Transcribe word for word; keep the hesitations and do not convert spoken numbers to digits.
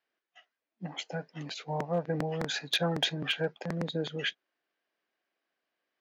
"Ostatnie słowa wymówił syczącym szeptem i ze złośliwą